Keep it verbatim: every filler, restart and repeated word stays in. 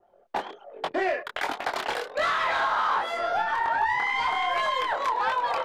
Hit!